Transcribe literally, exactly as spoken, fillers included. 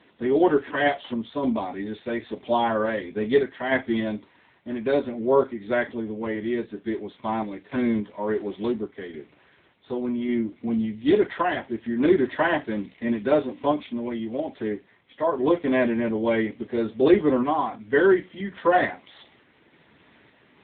they order traps from somebody, just say supplier A. They get a trap in, and it doesn't work exactly the way it is if it was finely tuned or it was lubricated. So when you when you get a trap, if you're new to trapping and it doesn't function the way you want to, start looking at it in a way, because believe it or not, very few traps